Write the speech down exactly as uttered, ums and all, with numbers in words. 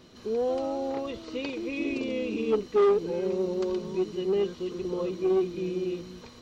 Усі гілки обідне суть моєї,